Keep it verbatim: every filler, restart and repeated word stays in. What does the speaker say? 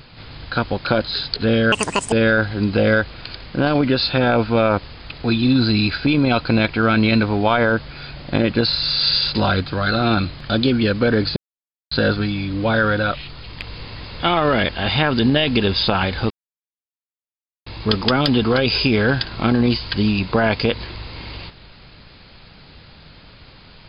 couple cuts there, there, and there. And then we just have, uh, we use the female connector on the end of a wire, and it just slides right on. I'll give you a better example as we wire it up. Alright, I have the negative side hooked. We're grounded right here underneath the bracket.